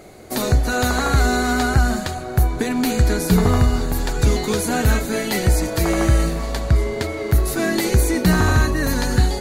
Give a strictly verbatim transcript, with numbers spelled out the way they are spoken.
Permita só tu gozar a felicidade.